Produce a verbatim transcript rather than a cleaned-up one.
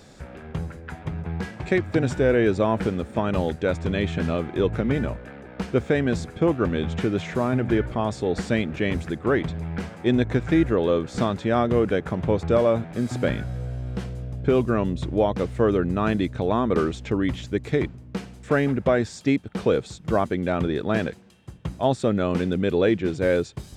Cape Finisterre is often the final destination of Il Camino, the famous pilgrimage to the shrine of the Apostle Saint James the Great, in the Cathedral of Santiago de Compostela in Spain. Pilgrims walk a further ninety kilometers to reach the Cape, framed by steep cliffs dropping down to the Atlantic, also known in the Middle Ages as